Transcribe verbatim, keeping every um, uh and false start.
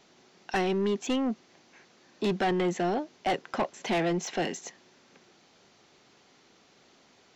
I am meeting Ebenezer at Cox Terrace first